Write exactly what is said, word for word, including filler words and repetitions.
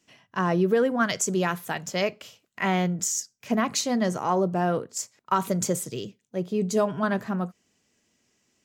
Uh, you really want it to be authentic, and connection is all about authenticity. Like, you don't want to come